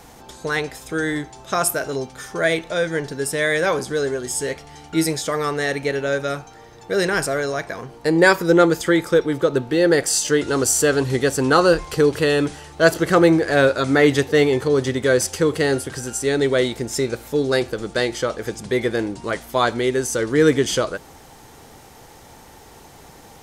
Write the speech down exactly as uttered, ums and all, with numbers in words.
plank through past that little crate over into this area. That was really, really sick. Using strong arm there to get it over. Really nice, I really like that one. And now for the number three clip, we've got the B M X Street number seven, who gets another kill cam. That's becoming a, a major thing in Call of Duty Ghosts, kill cams, because it's the only way you can see the full length of a bank shot if it's bigger than like five meters, so really good shot there.